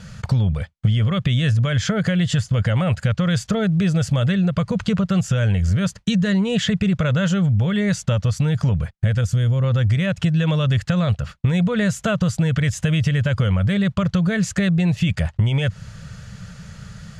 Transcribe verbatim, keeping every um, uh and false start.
в клубы. В Европе есть большое количество команд, которые строят бизнес-модель на покупке потенциальных звезд и дальнейшей перепродаже в более статусные клубы. Это своего рода грядки для молодых талантов. Наиболее статусные представители такой модели – португальская Бенфика, немецкая